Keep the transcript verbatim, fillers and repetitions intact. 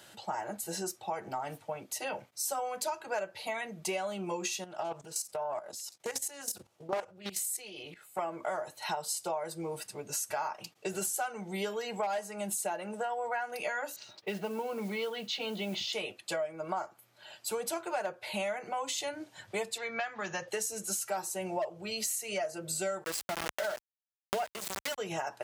planets. This is part nine point two. So when we talk about apparent daily motion of the stars, this is what we see from Earth, how stars move through the sky. Is the sun really rising and setting, though, around the Earth? Is the moon really changing shape during the month? So when we talk about apparent motion, we have to remember that this is discussing what we see as observers from the Earth. What is really happening?